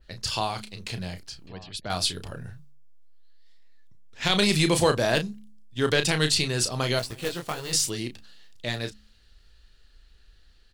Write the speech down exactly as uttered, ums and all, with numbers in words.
and talk and connect with your spouse or your partner. How many of you before bed, your bedtime routine is, oh my gosh, the kids are finally asleep, and it's